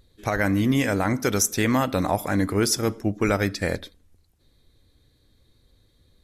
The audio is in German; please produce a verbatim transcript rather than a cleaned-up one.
Paganini erlangte das Thema dann auch eine größere Popularität.